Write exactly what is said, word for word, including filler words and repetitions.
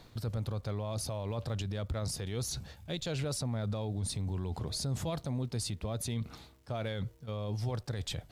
pentru a te lua sau a lua tragedia prea în serios. Aici aș vrea să mai adaug un singur lucru. Sunt foarte multe situații care uh, vor trece.